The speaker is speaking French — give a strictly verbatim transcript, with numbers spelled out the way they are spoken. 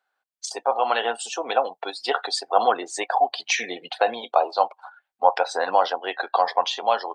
c'est pas vraiment les réseaux sociaux, mais là, on peut se dire que c'est vraiment les écrans qui tuent les vies de famille. Par exemple, moi, personnellement, j'aimerais que quand je rentre chez moi, je